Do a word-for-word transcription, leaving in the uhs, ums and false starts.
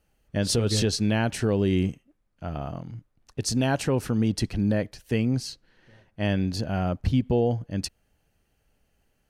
And so, so it's good. just naturally, um, it's natural for me to connect things and uh, people and to